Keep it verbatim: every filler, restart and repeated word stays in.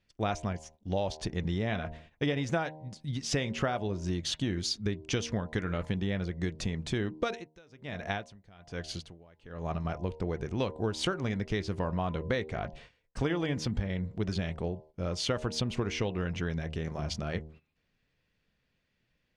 last night's loss to Indiana. Again, he's not saying travel is the excuse. They just weren't good enough. Indiana's a good team, too. But it does, again, add some context as to why Carolina might look the way they look, or certainly in the case of Armando Bacot. Clearly in some pain with his ankle. Uh, suffered some sort of shoulder injury in that game last night.